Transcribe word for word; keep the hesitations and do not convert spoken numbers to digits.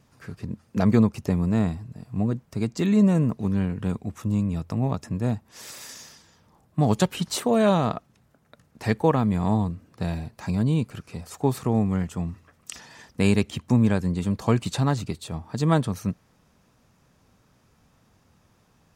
그렇게 남겨놓기 때문에 네, 뭔가 되게 찔리는 오늘의 오프닝이었던 것 같은데 뭐 어차피 치워야 될 거라면 네, 당연히 그렇게 수고스러움을 좀 내일의 기쁨이라든지 좀 덜 귀찮아지겠죠. 하지만 저는